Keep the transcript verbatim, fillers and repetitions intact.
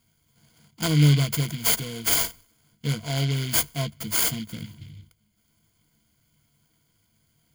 I don't know about taking the stairs. They're always up to something.